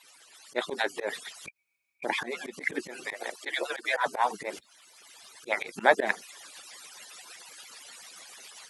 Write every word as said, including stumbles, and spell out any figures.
ياخدها الداخل. راح هنيجي فكرة إن اليونري بيلعب معاهم تاني، يعني مدى